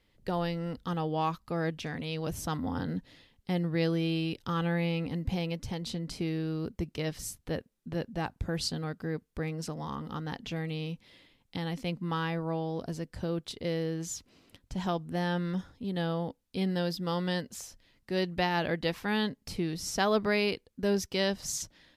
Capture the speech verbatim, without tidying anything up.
going on a walk or a journey with someone and really honoring and paying attention to the gifts that that, that person or group brings along on that journey. And I think my role as a coach is to help them, you know, in those moments, good, bad, or different, to celebrate those gifts,